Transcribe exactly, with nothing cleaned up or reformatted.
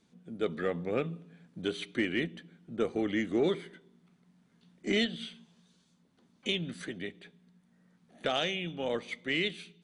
the Brahman, the Spirit, the Holy Ghost, is infinite. Time or space